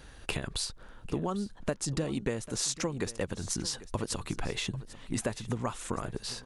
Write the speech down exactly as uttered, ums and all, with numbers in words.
camps. The one that today bears the strongest evidences of its occupation is that of the Rough Riders.